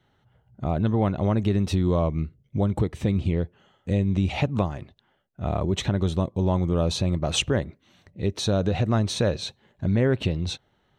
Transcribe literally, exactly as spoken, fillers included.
Uh, number one, I want to get into um, one quick thing here. In the headline, uh, which kind of goes lo- along with what I was saying about spring, it's uh, the headline says, Americans